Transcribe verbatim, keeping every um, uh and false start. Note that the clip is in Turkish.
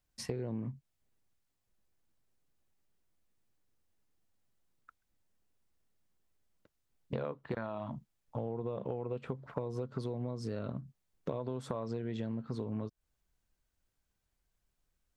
Instagram'ı. Yok ya. Orada orada çok fazla kız olmaz ya. Daha doğrusu Azerbaycanlı kız olmaz.